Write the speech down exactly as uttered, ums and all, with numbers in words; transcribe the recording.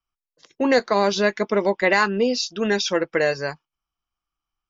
Una cosa que provocarà més d'una sorpresa.